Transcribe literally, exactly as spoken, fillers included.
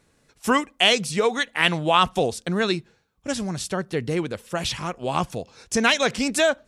Fruit, eggs, yogurt, and waffles. And really, who doesn't want to start their day with a fresh, hot waffle? Tonight, La Quinta,